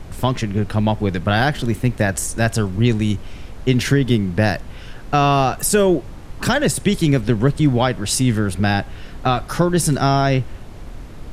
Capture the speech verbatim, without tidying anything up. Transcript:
function could come up with it, but I actually think that's that's a really intriguing bet. Uh, so, kind of speaking of the rookie wide receivers, Matt, uh, Curtis and I